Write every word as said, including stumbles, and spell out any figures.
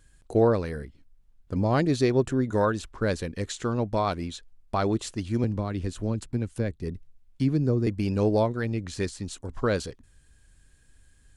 Corollary. The mind is able to regard as present external bodies by which the human body has once been affected, even though they be no longer in existence or present.